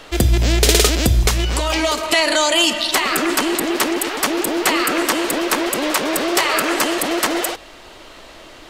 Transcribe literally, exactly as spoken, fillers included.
Con los terroristas.